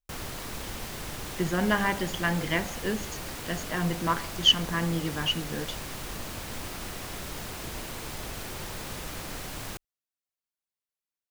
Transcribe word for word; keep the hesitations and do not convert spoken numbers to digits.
Besonderheit des Langres ist, dass er mit Marc de Champagne gewaschen wird.